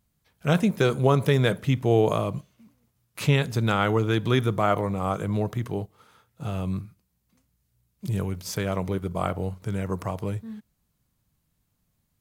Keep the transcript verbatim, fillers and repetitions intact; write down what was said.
And I think the one thing that people uh, can't deny, whether they believe the Bible or not, and more people, um, you know, would say, I don't believe the Bible than ever, probably. Mm.